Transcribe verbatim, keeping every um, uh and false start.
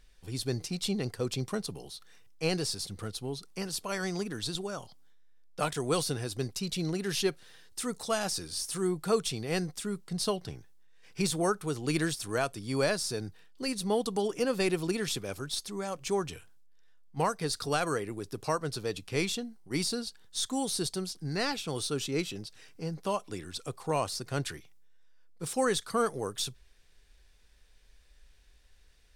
He's been teaching and coaching principals and assistant principals and aspiring leaders as well. Doctor Wilson has been teaching leadership through classes, through coaching, and through consulting. He's worked with leaders throughout the U S and leads multiple innovative leadership efforts throughout Georgia. Mark has collaborated with departments of education, R I S S, school systems, national associations, and thought leaders across the country. Before his current work,